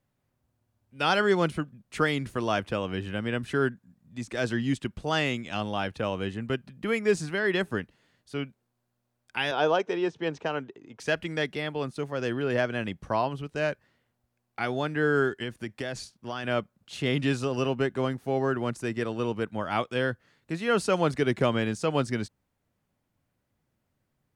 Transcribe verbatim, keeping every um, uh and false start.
not everyone's for, trained for live television. I mean, I'm sure these guys are used to playing on live television, but doing this is very different. So I, I like that E S P N's kind of accepting that gamble, and so far they really haven't had any problems with that. I wonder if the guest lineup changes a little bit going forward once they get a little bit more out there, because you know someone's going to come in and someone's going to